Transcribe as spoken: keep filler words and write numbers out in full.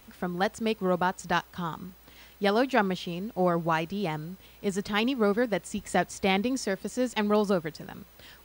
from Let's Make Robots dot com. Yellow Drum Machine, or Y D M, is a tiny rover that seeks out standing surfaces and rolls over to them.